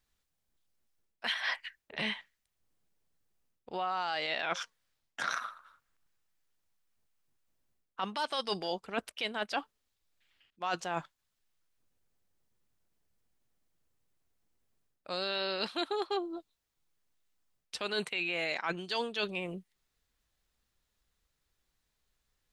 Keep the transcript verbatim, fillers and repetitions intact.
와, 예. 안 받아도 뭐, 그렇긴 하죠? 맞아. 어, 저는 되게 안정적인,